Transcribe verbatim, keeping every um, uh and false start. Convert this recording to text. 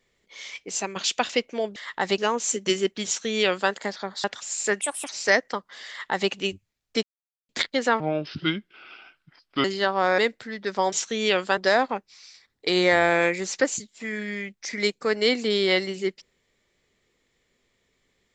Et ça marche parfaitement b avec un, c'est des épiceries, heu, vingt-quatre heures sur vingt-quatre, sept jours sur sept, avec des des très avancés. C'est-à-dire, heu, même plus de heu, vendeurs et heu, je sais pas si tu tu les connais les les ép